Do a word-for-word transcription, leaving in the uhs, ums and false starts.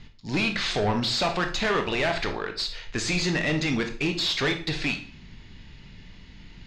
League form suffered terribly afterwards, the season ending with eight straight defeats.